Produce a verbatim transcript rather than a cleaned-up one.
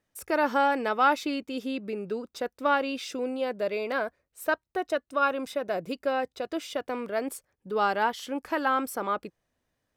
भास्करः नवाशीतिः बिन्दु चत्वारि शून्य दरेण सप्तचत्वारिंशदधिक चतुःशतं रन्स् द्वारा शृङ्खलां समापितवान्।